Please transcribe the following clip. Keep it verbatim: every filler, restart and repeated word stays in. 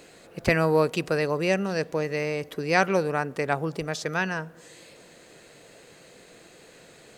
Este nuevo equipo de gobierno, después de estudiarlo durante las últimas semanas